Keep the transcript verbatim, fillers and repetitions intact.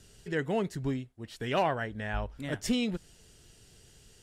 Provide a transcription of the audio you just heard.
they're going to be, which they are right now, yeah. a team with